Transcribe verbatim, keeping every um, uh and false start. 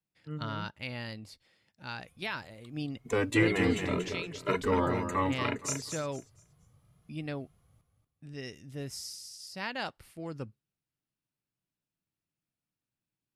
Mm-hmm. Uh, and uh, yeah, I mean, the Doom really engine, changed the Agora complex. And, and so, you know, the the setup for the